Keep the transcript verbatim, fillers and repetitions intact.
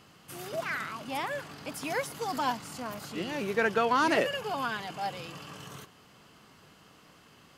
Fiat? Yeah, it's your school bus, Joshy. Yeah, you're gonna go on You're it. You're gonna go on it, buddy.